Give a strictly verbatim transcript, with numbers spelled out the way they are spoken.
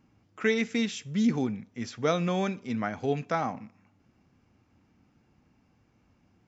crayfish beehoon is well known in my hometown